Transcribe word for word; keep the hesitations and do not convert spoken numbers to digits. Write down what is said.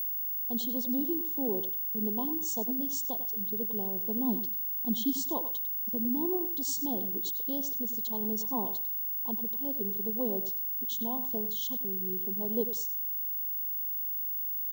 and she was moving forward when the man suddenly stepped into the glare of the light, and she stopped with a murmur of dismay which pierced Mister Challoner's heart and prepared him for the words which now fell shudderingly from her lips.